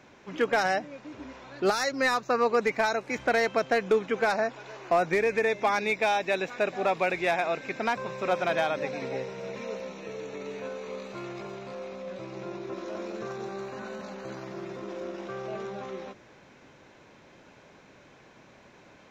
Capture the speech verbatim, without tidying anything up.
डूब चुका है। लाइव में आप सबों को दिखा रहा हूँ किस तरह ये पत्थर डूब चुका है और धीरे धीरे पानी का जल स्तर पूरा बढ़ गया है और कितना खूबसूरत नजारा देख लीजिए।